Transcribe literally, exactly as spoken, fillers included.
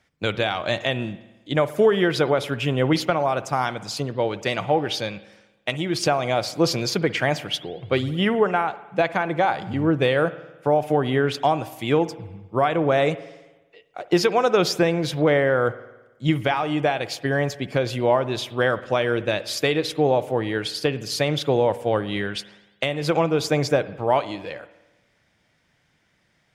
No doubt. And, and, you know, four years at West Virginia, we spent a lot of time at the Senior Bowl with Dana Holgorsen, and he was telling us, listen, this is a big transfer school, but you were not that kind of guy. You were there for all four years on the field right away. Is it one of those things where you value that experience because you are this rare player that stayed at school all four years, stayed at the same school all four years, and is it one of those things that brought you there?